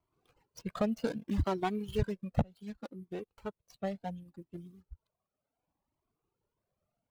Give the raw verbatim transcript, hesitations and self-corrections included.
Sie konnte in ihrer langjährigen Karriere im Weltcup zwei Rennen gewinnen.